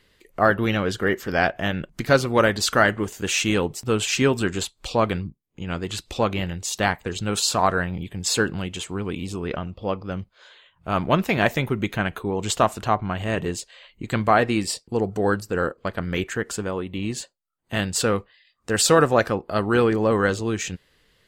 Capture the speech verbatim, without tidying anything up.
Arduino is great for that. And because of what I described with the shields, those shields are just plug and, you know, they just plug in and stack. There's no soldering. You can certainly just really easily unplug them. Um, one thing I think would be kind of cool, just off the top of my head, is you can buy these little boards that are like a matrix of L E Ds. And so they're sort of like a, a really low resolution.